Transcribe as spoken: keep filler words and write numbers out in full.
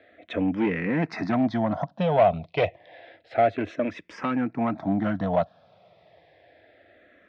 정부의 재정 지원 확대와 함께 사실상 십사 년 동안 동결되어 왔